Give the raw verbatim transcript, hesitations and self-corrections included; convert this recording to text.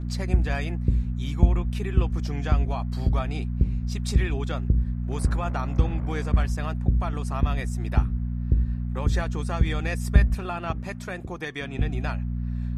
책임자인 이고르 키릴로프 중장과 부관이 십칠일 오전 모스크바 남동부에서 발생한 폭발로 사망했습니다. 러시아 조사위원회 스베틀라나 페트렌코 대변인은 이날